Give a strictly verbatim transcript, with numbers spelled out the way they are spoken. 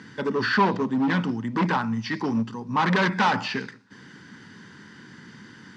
dello sciopero dei minatori britannici contro Margaret Thatcher.